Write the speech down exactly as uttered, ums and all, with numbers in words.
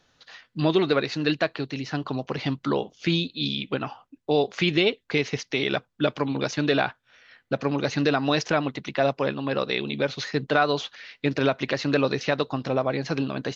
módulos de variación delta que utilizan como por ejemplo phi y bueno, o phi d, que es este, la, la promulgación de la, la promulgación de la muestra multiplicada por el número de universos centrados entre la aplicación de lo deseado contra la varianza del noventa y